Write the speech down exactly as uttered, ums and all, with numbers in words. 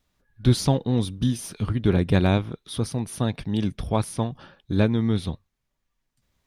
deux cent onze BIS rue de la Galave, soixante-cinq mille trois cents Lannemezan